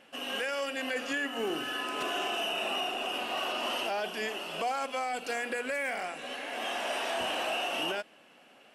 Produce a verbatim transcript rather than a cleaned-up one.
Leo nimejibu ati baba ataendelea